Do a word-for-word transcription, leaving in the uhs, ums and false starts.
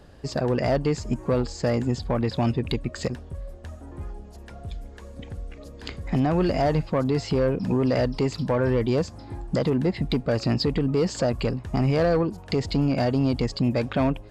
this I will add this equal sizes for this one hundred fifty pixel, and now we'll add for this here we will add this border radius, that will be fifty percent, so it will be a circle. And here I will testing adding a testing background,